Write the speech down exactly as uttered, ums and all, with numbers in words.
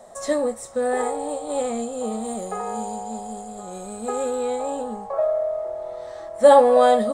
to explain. The one who